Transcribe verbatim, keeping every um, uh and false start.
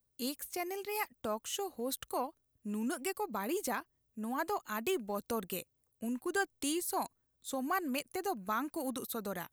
X channel ᱨᱮᱭᱟᱜ ᱴᱚᱠ show host ᱠᱚ ᱱᱩᱱᱟᱹᱜ ᱜᱮᱠᱚ ᱵᱟᱹᱲᱤᱡᱼᱟ ᱱᱚᱶᱟ ᱫᱚ ᱟᱹᱰᱤ ᱵᱚᱛᱚᱨ ᱜᱮ ᱾ ᱩᱱᱠᱩ ᱫᱚ ᱛᱤᱥ ᱦᱚᱸ ᱥᱚᱢᱟᱱ ᱢᱮᱫ ᱛᱮᱫᱚ ᱵᱟᱝ ᱠᱚ ᱩᱫᱩᱜ ᱥᱚᱫᱚᱨᱟ ᱾